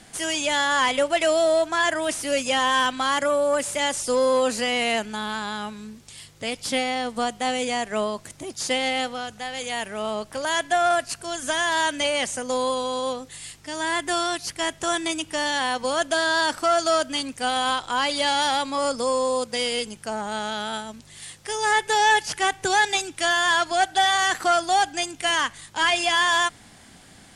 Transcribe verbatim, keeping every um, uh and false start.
Я люблю Марусю, я Маруся сужена. Тече вода в ярок, тече вода в ярок, кладочку занесло. Кладочка тоненька, вода холодненька, а я молоденька. Кладочка тоненька, вода холодненька, а я